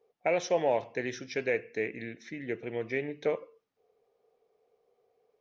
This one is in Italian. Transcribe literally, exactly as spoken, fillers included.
Alla sua morte gli succedette il figlio primogenito